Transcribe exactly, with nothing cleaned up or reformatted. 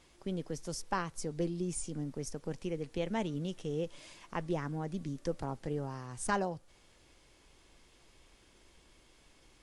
Quindi questo spazio bellissimo in questo cortile del Piermarini che abbiamo adibito proprio a salotto.